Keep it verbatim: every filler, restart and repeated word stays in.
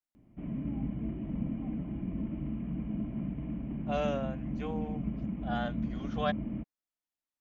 呃，你就呃，比如说